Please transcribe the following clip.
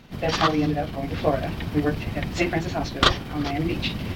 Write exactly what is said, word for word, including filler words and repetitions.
That's how we ended up going to Florida. We worked at Saint Francis Hospital on Miami Beach.